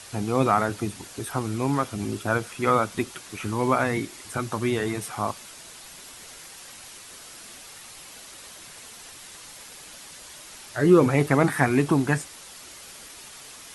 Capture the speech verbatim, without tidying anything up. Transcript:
عشان يقعد على الفيسبوك، يصحى من النوم عشان مش عارف يقعد على التيك توك، مش اللي هو بقى ي- انسان طبيعي يصحى. ايوه، ما هي كمان خليته مكسل.